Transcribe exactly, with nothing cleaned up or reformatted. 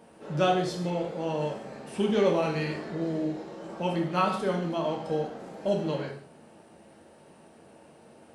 Da bismo o, sudjelovali u ovim nastojanjima oko obnove